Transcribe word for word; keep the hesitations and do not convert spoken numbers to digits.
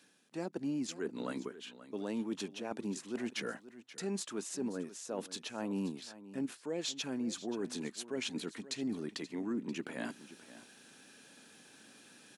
Japanese written language, the language of Japanese literature, tends to assimilate itself to Chinese, and fresh Chinese words and expressions are continually taking root in Japan.